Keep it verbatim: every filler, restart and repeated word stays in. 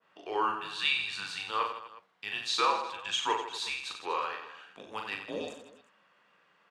or disease is enough in itself to disrupt the seed supply, but when they both